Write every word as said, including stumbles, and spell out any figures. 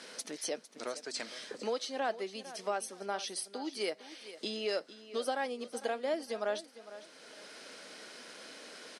Здравствуйте. Здравствуйте. Мы очень рады видеть вас в нашей студии. И, ну, заранее не поздравляю с днем рождения.